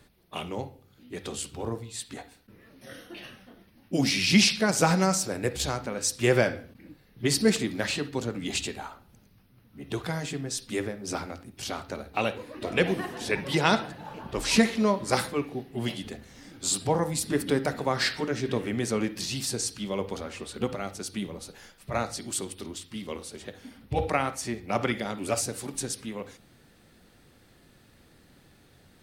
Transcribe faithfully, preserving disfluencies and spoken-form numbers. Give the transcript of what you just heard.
Ano, je to sborový zpěv. Už Žižka zahnal své nepřátele zpěvem. My jsme šli v našem pořadu ještě dál. My dokážeme zpěvem zahnat i přátele, ale to nebudu předbíhat, to všechno za chvilku uvidíte. Sborový zpěv, to je taková škoda, že to vymizelo, dřív se zpívalo pořád, šlo se do práce, zpívalo se v práci u soustruhu, zpívalo se, že po práci na brigádu zase furt se zpívalo.